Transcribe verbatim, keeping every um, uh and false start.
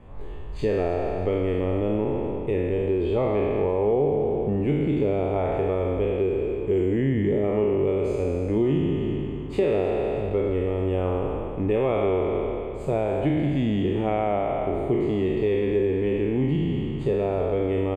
cena bange ma nano e mbedde Jean vingt-trois o jukkita ha keɓa mbedde rue Amadou Alassane Ndoye cena bange ma ñaama ndewaɗo sa jukkiti ha ko foti e temedere metere uji cena bange ma